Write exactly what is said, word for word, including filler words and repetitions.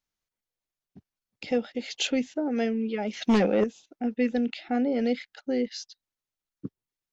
Cewch eich trwytho mewn iaith newydd a bydd yn canu yn eich clust.